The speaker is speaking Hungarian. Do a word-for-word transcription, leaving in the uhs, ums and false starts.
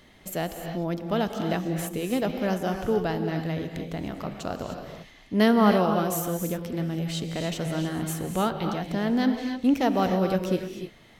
hogy valaki lehúz téged, akkor azzal próbáld meg leépíteni a kapcsolatot. Nem arról van szó, hogy aki nem elég sikeres, azzal ne áll szóba, egyáltalán nem. Inkább arról, hogy aki